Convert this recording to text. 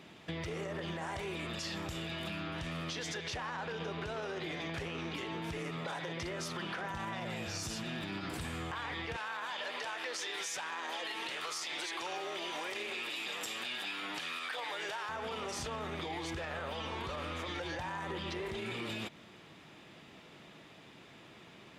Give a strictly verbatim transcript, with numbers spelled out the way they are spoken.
Dead at night, just a child of the blood in pain, getting fed by the desperate cries. I got a darkness inside, it never seems to go away. Come alive when the sun goes down, run from the light of day.